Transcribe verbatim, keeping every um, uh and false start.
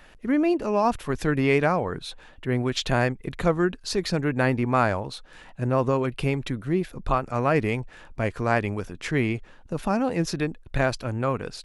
It remained aloft for thirty-eight hours, during which time it covered six hundred ninety miles, and although it came to grief upon alighting by colliding with a tree, the final incident passed unnoticed.